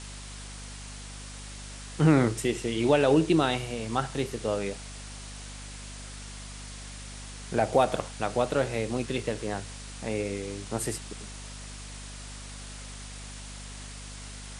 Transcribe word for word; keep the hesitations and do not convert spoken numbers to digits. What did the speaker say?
Sí, sí, igual la última es eh, más triste todavía. La cuatro, la cuatro es eh, muy triste al final. Eh, no sé si...